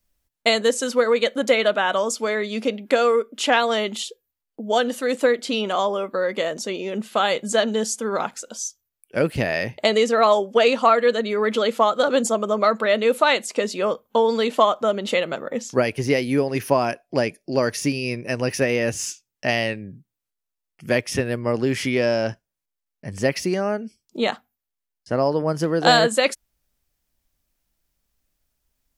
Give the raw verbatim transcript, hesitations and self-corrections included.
And this is where we get the data battles, where you can go challenge one through thirteen all over again, so you can fight Xemnas through Roxas. Okay. And these are all way harder than you originally fought them, and some of them are brand new fights, because you only fought them in Chain of Memories. Right, because yeah, you only fought, like, Larxene and Lexaeus and Vexen and Marluxia and Zexion? Yeah. Is that all the ones that were there? Uh, Zex-